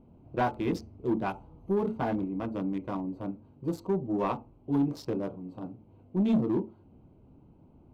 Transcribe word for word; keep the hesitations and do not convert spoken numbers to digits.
राकेश एउटा पोर फ्यामिलीमा जन्मेका हुन्छन् जसको बुवा ओइल सेलर हुन्छन्। उनीहरू